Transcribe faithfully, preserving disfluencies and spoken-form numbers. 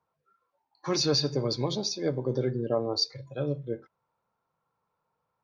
Пользуясь этой возможностью, я благодарю Генерального секретаря за прекрасную работу.